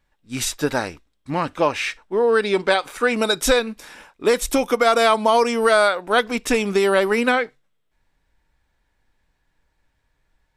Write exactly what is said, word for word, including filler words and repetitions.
yesterday. My gosh, we're already about three minutes in. Let's talk about our Māori uh, rugby team there, eh, Reno?